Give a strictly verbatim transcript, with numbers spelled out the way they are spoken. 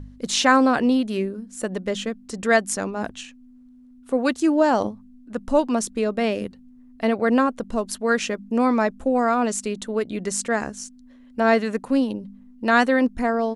"It shall not need you," said the bishop, "to dread so much. For wit you well, the Pope must be obeyed, and it were not the Pope's worship, nor my poor honesty to wit you distressed, neither the Queen, neither in peril,